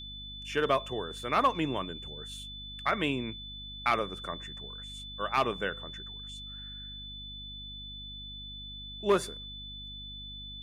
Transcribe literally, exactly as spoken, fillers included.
shit about tourists. And I don't mean London tourists. I mean out of this country tourists, or out of their country tourists. Listen,